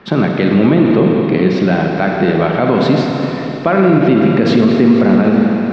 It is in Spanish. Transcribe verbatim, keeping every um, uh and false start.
en aquel momento, que es la T A C de baja dosis, para la identificación temprana